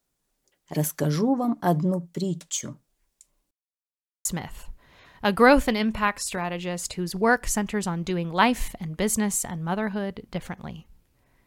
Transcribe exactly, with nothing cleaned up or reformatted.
Расскажу вам одну притчу. Smith, a growth and impact strategist whose work centers on doing life and business and motherhood differently.